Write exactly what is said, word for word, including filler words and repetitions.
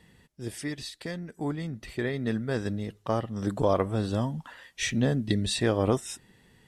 Deffir-s kan ulin-d kra n yinelmaden yeqqaren deg uɣerbaz-a, cnan-d imsiɣret.